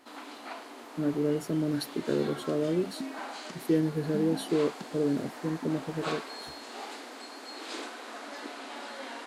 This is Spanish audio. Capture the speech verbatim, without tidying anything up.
La naturaleza monástica de los abades hacía necesaria su ordenación como sacerdotes.